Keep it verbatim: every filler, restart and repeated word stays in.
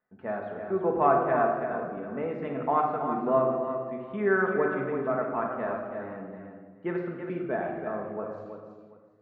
Podcast or Google Podcasts, that would be amazing and awesome. We'd love to hear what you think about our podcast and give us some feedback of what's